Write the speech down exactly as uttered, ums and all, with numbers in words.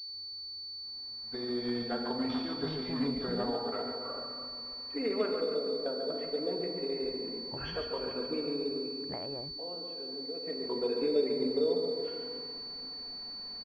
de la Comisión de Seguimiento de la Obra. Sí, bueno, básicamente eh, allá por el dos mil once, dos mil doce me convertí en el